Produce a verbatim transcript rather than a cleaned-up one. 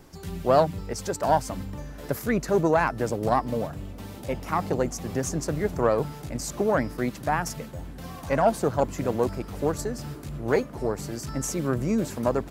Well, it's just awesome. The free Tobu app does a lot more. It calculates the distance of your throw and scoring for each basket. It also helps you to locate courses, rate courses, and see reviews from other